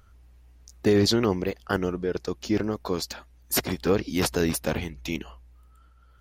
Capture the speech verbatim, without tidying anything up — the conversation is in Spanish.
Debe su nombre a Norberto Quirno Costa, escritor y estadista argentino.